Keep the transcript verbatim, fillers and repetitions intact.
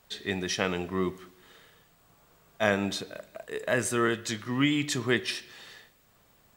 in the Shannon Group. And is there a degree to which